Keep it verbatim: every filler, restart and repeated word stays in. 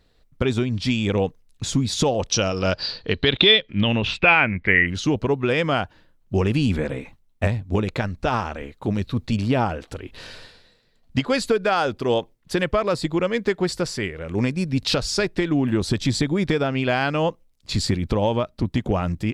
preso in giro sui social, e perché nonostante il suo problema vuole vivere, eh? vuole cantare come tutti gli altri. Di questo e d'altro se ne parla sicuramente questa sera, lunedì diciassette luglio. Se ci seguite da Milano, ci si ritrova tutti quanti